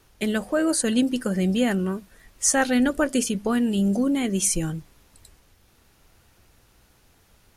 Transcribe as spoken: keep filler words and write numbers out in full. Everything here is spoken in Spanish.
En los Juegos Olímpicos de Invierno Sarre no participó en ninguna edición.